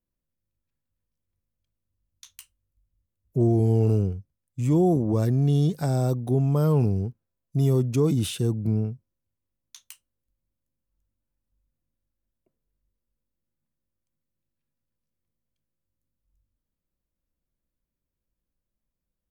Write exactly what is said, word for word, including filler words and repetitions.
Oòrùn yóò wà ní aago márùn-ún ní ọjọ́ Ìṣẹ́gun.